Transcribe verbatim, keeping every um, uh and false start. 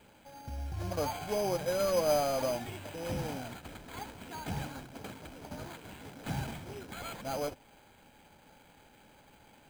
I'm gonna throw an arrow at him. Boom. That way.